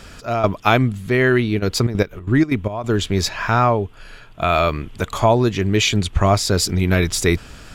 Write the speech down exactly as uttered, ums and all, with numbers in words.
Um, I'm very, you know, it's something that really bothers me is how um, the college admissions process in the United States